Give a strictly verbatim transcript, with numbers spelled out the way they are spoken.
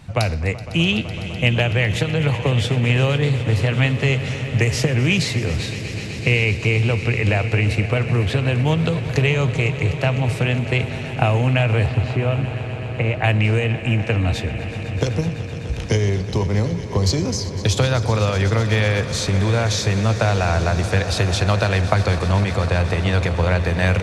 Parte. Y en la reacción de los consumidores, especialmente de servicios, eh, que es lo, la principal producción del mundo, creo que estamos frente a una recesión eh, a nivel internacional. Pepe, eh, ¿tu opinión? ¿Coincides? Estoy de acuerdo. Yo creo que sin duda se nota, la, la se, se nota el impacto económico que ha tenido, que podrá tener